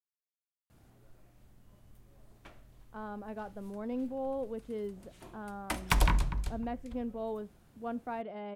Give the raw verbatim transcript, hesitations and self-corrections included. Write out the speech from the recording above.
Um, I got the morning bowl, which is um, a Mexican bowl with one fried egg,